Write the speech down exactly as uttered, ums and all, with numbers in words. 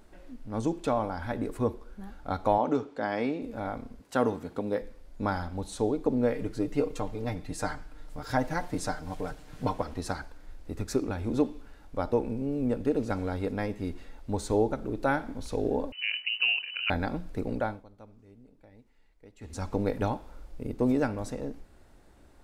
nó giúp cho là hai địa phương à, có được cái à, trao đổi về công nghệ, mà một số cái công nghệ được giới thiệu cho cái ngành thủy sản và khai thác thủy sản hoặc là bảo quản thủy sản thì thực sự là hữu dụng. Và tôi cũng nhận biết được rằng là hiện nay thì một số các đối tác, một số Đà Nẵng thì cũng đang quan tâm đến những cái cái chuyển giao công nghệ đó. Thì tôi nghĩ rằng nó sẽ